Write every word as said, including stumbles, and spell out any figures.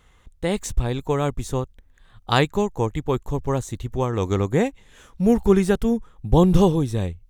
Tax file কৰাৰ পিছত আয়কৰ কৰ্তৃপক্ষৰ পৰা চিঠি পোৱাৰ লগে লগে মোৰ কলিজাটো বন্ধ হৈ যায়।